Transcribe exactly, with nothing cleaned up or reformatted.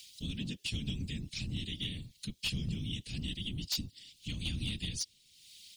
오늘은 이제 변형된 다니엘에게 그 변형이 다니엘에게 미친 영향에 대해서